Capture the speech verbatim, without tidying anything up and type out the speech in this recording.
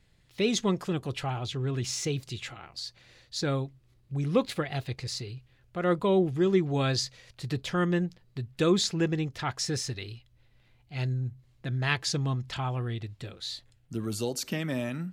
Phase one clinical trials are really safety trials. So we looked for efficacy, but our goal really was to determine the dose-limiting toxicity and the maximum tolerated dose. The results came in.